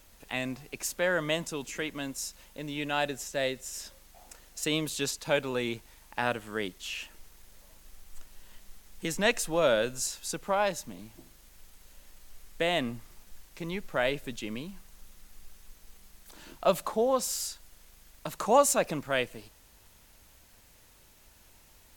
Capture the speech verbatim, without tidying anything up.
and experimental treatments in the United States seems just totally out of reach. His next words surprised me. Ben, can you pray for Jimmy? Of course, of course I can pray for him.